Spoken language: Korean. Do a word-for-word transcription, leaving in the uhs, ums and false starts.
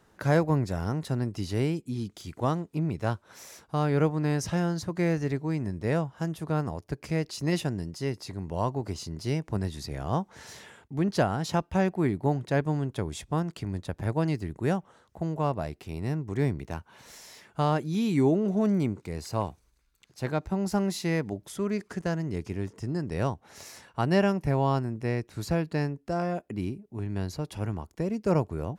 가요광장, 저는 디제이 이기광입니다. 아, 여러분의 사연 소개해드리고 있는데요. 한 주간 어떻게 지내셨는지, 지금 뭐하고 계신지 보내주세요. 문자 샵팔구일공, 짧은 문자 오십 원, 긴 문자 백 원이 들고요. 콩과 마이케이는 무료입니다. 아, 이용호님께서 제가 평상시에 목소리 크다는 얘기를 듣는데요. 아내랑 대화하는데 두 살 된 딸이 울면서 저를 막 때리더라고요.